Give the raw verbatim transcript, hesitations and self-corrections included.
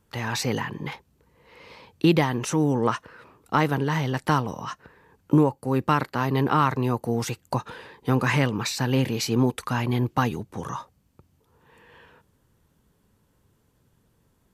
toteaa selänne. Idän suulla, aivan lähellä taloa, nuokkui partainen aarniokuusikko, jonka helmassa lirisi mutkainen pajupuro.